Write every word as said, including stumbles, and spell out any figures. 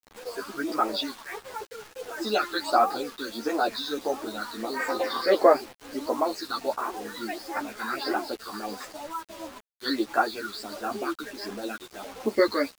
c'est devenu manger. Si la fête ça vingt heures, je viens à dix heures comme présentement. C'est quoi? Je commence d'abord à arrondir. En attendant que la fête commence. J'ai le cas, j'ai le sang, j'embarque tout ce mets là-dedans. Pour faire quoi?